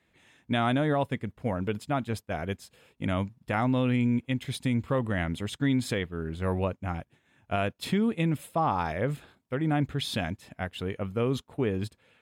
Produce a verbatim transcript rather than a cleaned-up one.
Now, I know you're all thinking porn, but it's not just that. It's, you know, downloading interesting programs or screensavers or whatnot. Uh, two in five, thirty-nine percent actually, of those quizzed